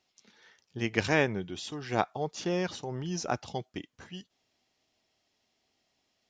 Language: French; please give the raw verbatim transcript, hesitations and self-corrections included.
Les graines de soja entières sont mises à tremper, puis